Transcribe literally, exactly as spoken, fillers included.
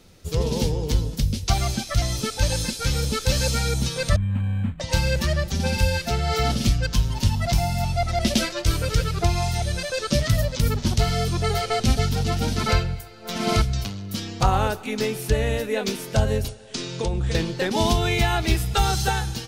Aquí me hice de amistades con gente muy amistosa.